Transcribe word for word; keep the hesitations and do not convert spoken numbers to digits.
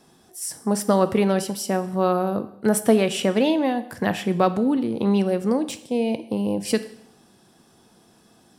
Мы снова переносимся в настоящее время, к нашей бабуле и милой внучке, и все